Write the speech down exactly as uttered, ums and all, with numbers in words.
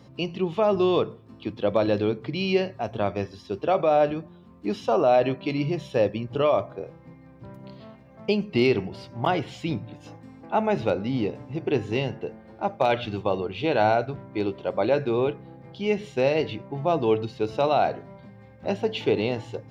entre o valor que o trabalhador cria através do seu trabalho e o salário que ele recebe em troca. Em termos mais simples, a mais-valia representa a parte do valor gerado pelo trabalhador que excede o valor do seu salário. Essa diferença